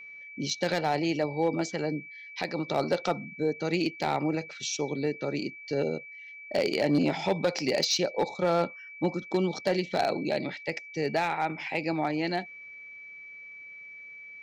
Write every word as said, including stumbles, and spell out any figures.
يشتغل عليه لو هو مثلا حاجة متعلقة بطريقة تعاملك في الشغل، طريقة يعني حبك لأشياء أخرى ممكن تكون مختلفة، أو يعني محتاج تدعم حاجة معينة.